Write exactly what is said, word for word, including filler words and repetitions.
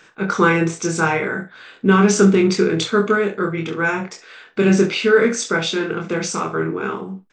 a client's desire, not as something to interpret or redirect, but as a pure expression of their sovereign will.